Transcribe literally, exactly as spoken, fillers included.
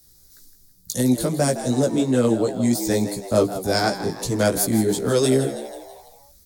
And come back and let me know what you think of that. It came out a few years earlier.